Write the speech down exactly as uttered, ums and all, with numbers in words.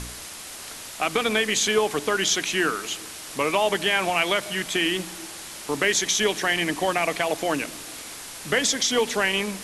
I've been a Navy SEAL for thirty-six years, but it all began when I left U T for basic SEAL training in Coronado, California. Basic SEAL training